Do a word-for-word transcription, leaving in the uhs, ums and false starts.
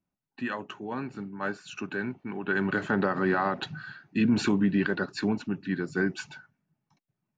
Die Autoren sind meist Studenten oder im Referendariat, ebenso wie die Redaktionsmitglieder selbst.